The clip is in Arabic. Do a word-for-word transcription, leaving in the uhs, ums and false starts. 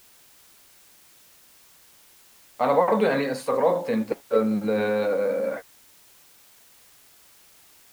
انا برضو يعني استغربت انت ال-